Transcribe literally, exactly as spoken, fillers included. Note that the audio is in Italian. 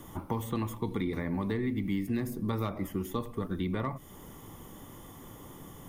possono scoprire modelli di business basati sul software libero